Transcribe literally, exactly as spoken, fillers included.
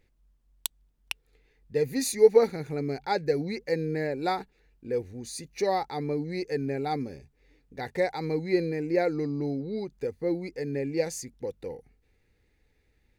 Ɖevi siwo ƒe xexlẽme ade wuiene la le ʋu si tsɔa ame wuiene la me, gake ame wuienelia lolo wu teƒe wuienelia si kpɔtɔ.